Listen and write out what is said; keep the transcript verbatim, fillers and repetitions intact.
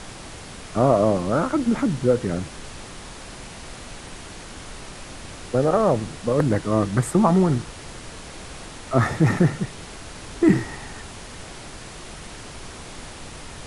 اه اه لحد لحد دلوقتي يعني. ما انا اه بقول لك اه بس هو عموما.